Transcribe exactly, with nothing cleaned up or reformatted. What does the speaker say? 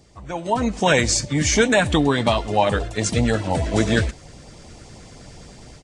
The one place you shouldn't have to worry about water is in your home with your